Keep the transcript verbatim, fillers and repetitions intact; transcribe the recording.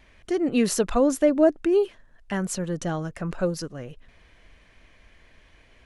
"Didn't you suppose they would be?" answered Adela composedly.